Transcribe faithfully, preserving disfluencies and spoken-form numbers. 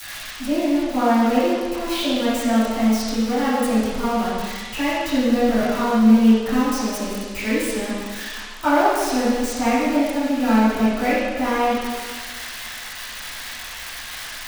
Then, while I'm really pushing myself as to what I would say to Paula, trying to remember how many concerts with Teresa, our old servant staggered in from the yard with a great bag